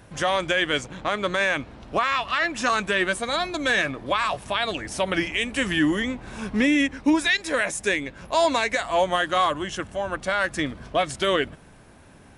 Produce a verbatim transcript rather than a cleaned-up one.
John Davis, I'm the man. Wow, I'm John Davis and I'm the man. Wow, finally somebody interviewing me who's interesting. Oh my god, oh my god, we should form a tag team. Let's do it.